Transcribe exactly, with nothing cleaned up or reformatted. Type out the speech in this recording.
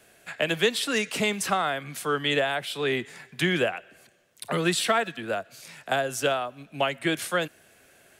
And eventually it came time for me to actually do that, or at least try to do that, as uh, my good friend